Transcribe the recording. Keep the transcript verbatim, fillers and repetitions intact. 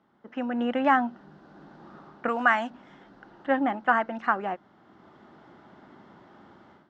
พิมพ์วันนี้หรือยังรู้ไหมเรื่องนั้นกลายเป็นข่าวใหญ่